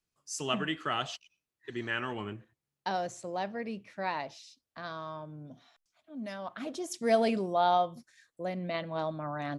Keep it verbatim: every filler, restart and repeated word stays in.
Celebrity crush. Could be man or woman. Oh, celebrity crush. Um, I don't know. I just really love Lin-Manuel Miranda.